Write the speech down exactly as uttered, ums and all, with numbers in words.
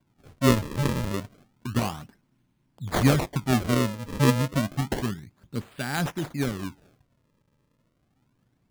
with God, just to preserve so you can keep free. The fastest way